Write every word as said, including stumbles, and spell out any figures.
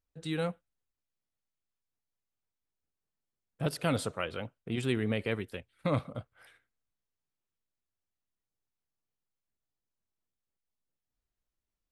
Do you know? That's kind of surprising. They usually remake everything.